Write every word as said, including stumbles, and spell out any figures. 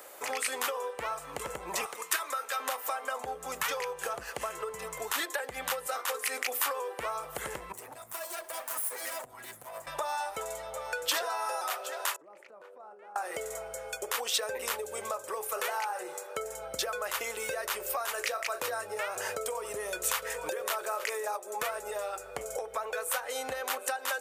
Muzindoba ndikutambanga mafana mukujoka pano ndikuhita nyimbo zako zikuflopa ndinafanya takusia ulipopa ja Rastafari upusha ngini with my profile jama hili ya jifana japa janya toilet ndemagabe ya gumanya opanga zaine mutana